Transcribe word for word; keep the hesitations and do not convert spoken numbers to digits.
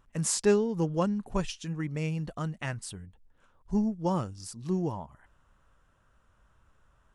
and still the one question remained unanswered. Who was Luar?